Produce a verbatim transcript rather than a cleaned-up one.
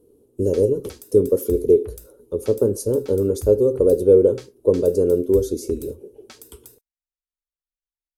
La vela té un perfil grec, em fa pensar en una estàtua que vaig veure quan vaig anar amb tu a Sicília.